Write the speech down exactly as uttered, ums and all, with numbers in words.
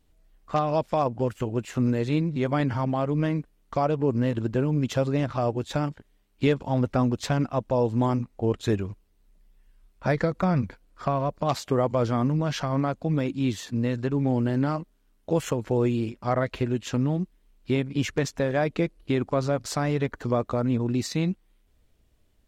խաղաղապահ գործողություններին եւ այն համարում են կարևոր ներդրում միջազգային խաղաղության եւ անվտանգության ապահովման գործերում։ Հայկական խաղաղապահ ստորաբաժանումը շարունակում է իր ներդրումը ունենալ Կոսովոյի առաքելությունում եւ ինչպես տեղյակ եք երկու հազար քսաներեք թվականի հուլիսին